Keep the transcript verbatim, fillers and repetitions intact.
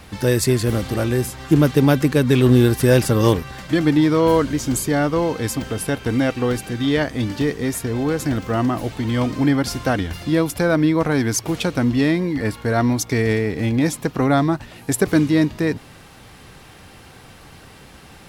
de Ciencias Naturales y Matemáticas de la Universidad de El Salvador. Bienvenido, licenciado. Es un placer tenerlo este día en Y S U S en el programa Opinión Universitaria. Y a usted, amigo Radio Escucha, también esperamos que en este programa esté pendiente